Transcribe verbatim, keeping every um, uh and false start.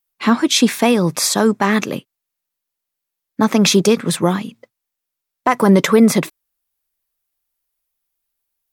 How had she failed so badly? Nothing she did was right. Back when the twins had